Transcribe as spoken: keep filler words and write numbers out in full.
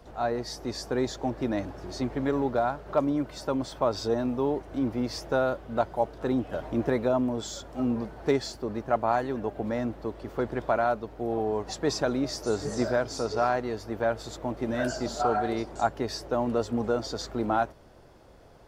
a estes três continentes. Em primeiro lugar, o caminho que estamos fazendo em vista da COP trinta. Entregamos um texto de trabalho, um documento que foi preparado por especialistas de diversas áreas, diversos continentes, sobre a questão das mudanças climáticas.